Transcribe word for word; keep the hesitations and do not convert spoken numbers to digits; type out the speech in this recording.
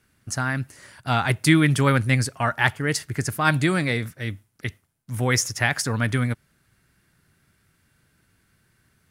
time. Uh, I do enjoy when things are accurate, because if I'm doing a, a, a voice to text, or am I doing a